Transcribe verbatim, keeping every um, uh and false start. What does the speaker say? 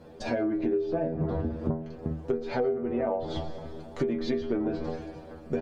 That's how we could ascend. That's how everybody else could exist when there's